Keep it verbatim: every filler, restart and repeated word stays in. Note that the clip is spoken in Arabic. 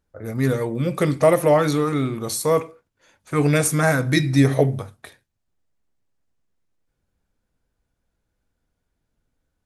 جميلة أوي. وممكن تعرف لو عايز وائل جسار، في أغنية اسمها بدي حبك.